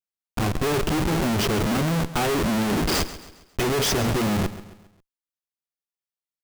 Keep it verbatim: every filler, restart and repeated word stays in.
hacía equipo con su hermano Al Mills. Ellos se hacían